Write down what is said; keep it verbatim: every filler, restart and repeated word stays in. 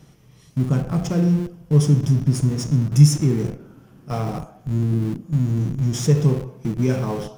you can actually also do business in this area. Uh, you, you, you set up a warehouse